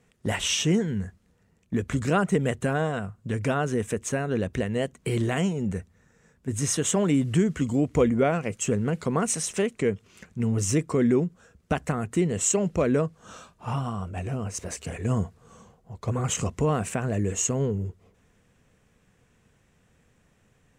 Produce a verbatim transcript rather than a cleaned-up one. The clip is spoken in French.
La Chine, le plus grand émetteur de gaz à effet de serre de la planète, et l'Inde. Je veux dire, ce sont les deux plus gros pollueurs actuellement. Comment ça se fait que nos écolos patentés ne sont pas là? Ah, mais là, c'est parce que là, on ne commencera pas à faire la leçon